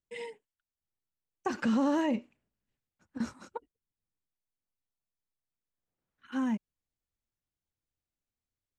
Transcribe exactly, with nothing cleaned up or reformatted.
高い。はい。